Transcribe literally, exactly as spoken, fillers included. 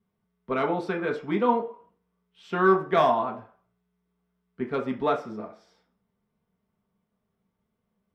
But I will say this, we don't serve God because He blesses us.